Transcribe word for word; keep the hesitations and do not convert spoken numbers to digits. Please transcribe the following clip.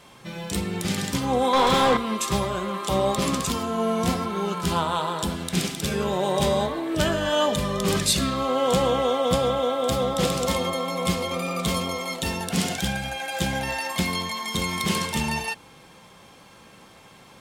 暖春风烛塔，永乐无穷。